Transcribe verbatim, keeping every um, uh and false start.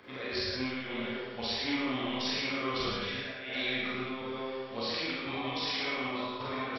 മുസ്ലിങ്ങളും മുസ്ലിങ്ങളോട് ശ്രദ്ധിക്കാനേൽക്കുന്നു, മുസ്ലിങ്ങളും മുസ്ലിങ്ങളും